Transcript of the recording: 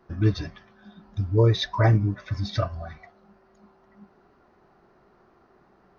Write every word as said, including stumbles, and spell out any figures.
The blizzard. The boy scrambled for the sunlight.